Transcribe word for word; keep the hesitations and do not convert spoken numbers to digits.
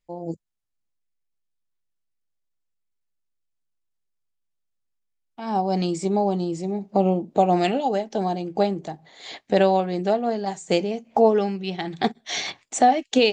Oh, ah, buenísimo, buenísimo. Por, por lo menos lo voy a tomar en cuenta. Pero volviendo a lo de la serie colombiana, ¿sabes qué?